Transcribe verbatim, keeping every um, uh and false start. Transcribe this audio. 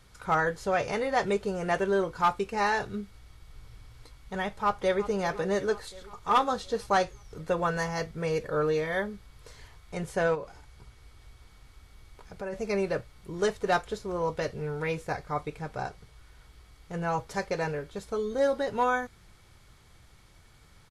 card. So I ended up making another little coffee cap, and I popped everything up, and it looks almost just like the one that I had made earlier. And so, but I think I need to lift it up just a little bit and raise that coffee cup up, and then I'll tuck it under just a little bit more.